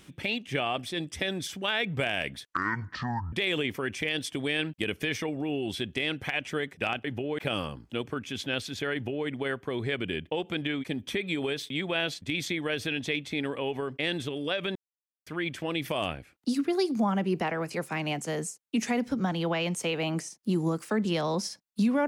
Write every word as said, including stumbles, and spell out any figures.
paint jobs, and ten swag bags. Enter daily for a chance to win. Get official rules at dan patrick dot void dot com. No purchase necessary. Void where prohibited. Open to contiguous U S D C residents eighteen or over. Ends eleven three twenty-five. You really want to be better with your finances. You try to put money away in savings. You look for deals. You wrote